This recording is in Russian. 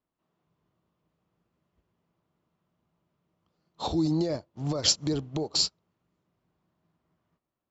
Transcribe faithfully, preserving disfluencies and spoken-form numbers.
хуйня ваш sberbox